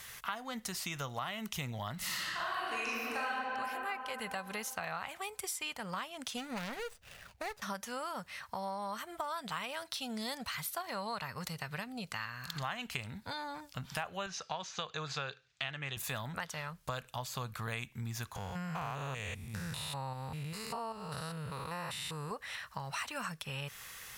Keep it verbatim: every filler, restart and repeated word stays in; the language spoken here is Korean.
I went to see the Lion King once. 아, 네. 또 해맑게 대답을 했어요. I went to see the Lion King once. 어, 저도 어, 한번 라이언 킹은 봤어요. 라고 대답을 합니다. Lion King. 음. That was also, it was a animated film. 맞아요. But also a great musical. 음. 어, 어, 어, 화려하게